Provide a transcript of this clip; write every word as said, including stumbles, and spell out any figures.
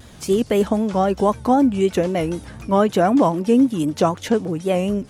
指被控外國干預罪名，外長黃英賢作出回應。